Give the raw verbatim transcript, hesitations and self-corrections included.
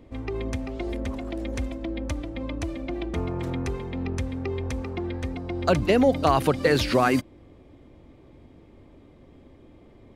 A demo car for test drive